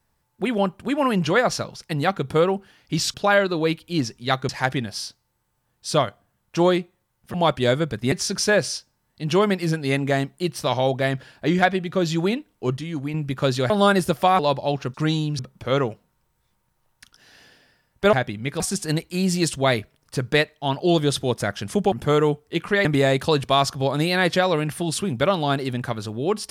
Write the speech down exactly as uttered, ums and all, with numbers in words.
We want we want to enjoy ourselves. And Jakob Poeltl, his player of the week is Jakob's happiness. So, joy might be over, but the end success. Enjoyment isn't the end game, it's the whole game. Are you happy because you win, or do you win because you're online is the far lob ultra screams Poeltl. Bet happy. Mikkel is the easiest way to bet on all of your sports action. Football and Poeltl, it creates N B A, college basketball, and the N H L are in full swing. BetOnline even covers awards,